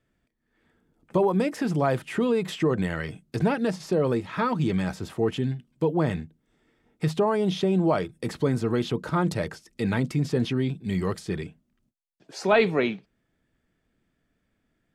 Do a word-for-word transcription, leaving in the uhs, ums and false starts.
But what makes his life truly extraordinary is not necessarily how he amassed his fortune, but when. Historian Shane White explains the racial context in nineteenth century New York City. Slavery